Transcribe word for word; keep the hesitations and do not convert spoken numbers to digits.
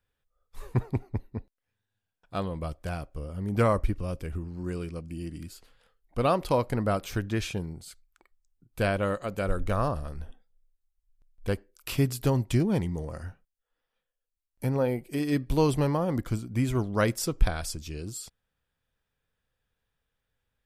I don't know about that, but I mean, there are people out there who really love the eighties. But I'm talking about traditions that are that are gone, that kids don't do anymore. And like, it, it blows my mind because these were rites of passages